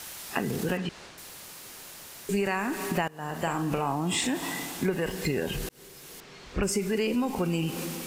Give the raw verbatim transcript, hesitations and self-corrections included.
al libro di seguirà dalla Dame Blanche l'ouverture. Proseguiremo con il